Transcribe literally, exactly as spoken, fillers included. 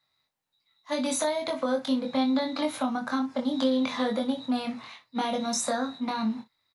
Her desire to work independently from a company gained her the nickname Mademoiselle None.